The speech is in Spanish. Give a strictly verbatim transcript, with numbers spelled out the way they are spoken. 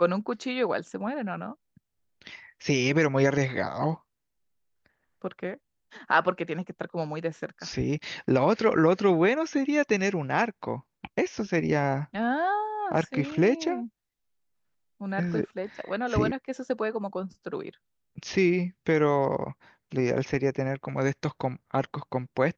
Con un cuchillo igual se mueren, ¿o no? Sí, pero muy arriesgado. ¿Por qué? Ah, porque tienes que estar como muy de cerca. Sí. Lo otro, lo otro bueno sería tener un arco. Eso sería Ah, arco y flecha. sí. Un arco y Es- flecha. Bueno, lo Sí, bueno es que eso se puede como construir. sí, pero lo ideal sería tener como de estos com- arcos compuestos